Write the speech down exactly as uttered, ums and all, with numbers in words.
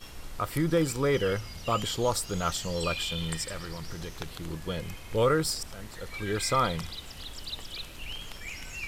A few days later, Babiš lost the national elections everyone predicted he would win. Voters sent a clear sign.